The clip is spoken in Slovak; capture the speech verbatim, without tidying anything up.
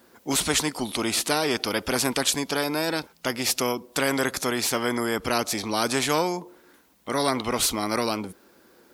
Úspešný kulturista, je to reprezentačný tréner, takisto tréner, ktorý sa venuje práci s mládežou. Roland Brossman. Roland,